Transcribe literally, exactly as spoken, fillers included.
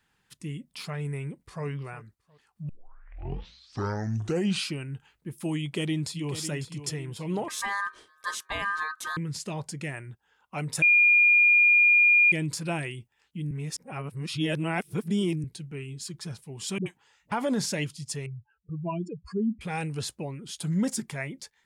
the training program. Foundation before you get into your get safety into your team. So I'm not and start again. I'm telling again today. You missed out to be successful. So having a safety team provides a pre-planned response to mitigate